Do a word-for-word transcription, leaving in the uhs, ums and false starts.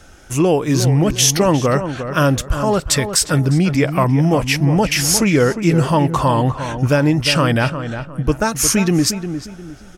of law is much stronger, and politics and the media are much, much freer in Hong Kong than in China, but that freedom is